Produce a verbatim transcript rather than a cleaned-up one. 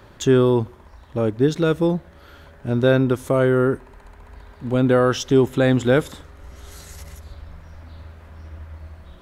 till like this level, and then the fire, when there are still flames left,